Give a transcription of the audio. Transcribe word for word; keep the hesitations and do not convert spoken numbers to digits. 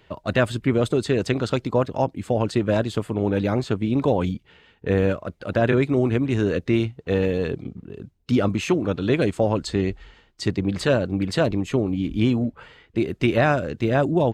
Og derfor så bliver vi også nødt til at tænke os rigtig godt om i forhold til, hvad er det så for nogle alliancer, vi indgår i. Øh, og, og der er det jo ikke nogen hemmelighed, at det, øh, de ambitioner, der ligger i forhold til, til det militære, den militære dimension i, i E U, det, det, er, det er